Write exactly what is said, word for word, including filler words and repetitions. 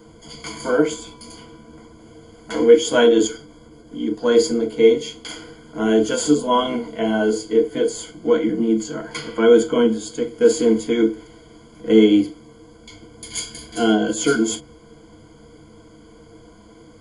first, on which side is you place in the cage, uh, just as long as it fits what your needs are. If I was going to stick this into a uh, certain